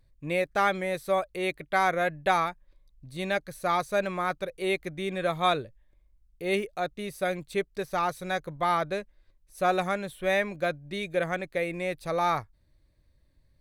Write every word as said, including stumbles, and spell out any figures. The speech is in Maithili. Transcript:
नेतामे सँ एकटा रड्डा, जिनक शासन मात्र एक दिन रहल, एहि अति संक्षिप्त शासनक बाद सलहन स्वयं गद्दी ग्रहण कयने छलाह।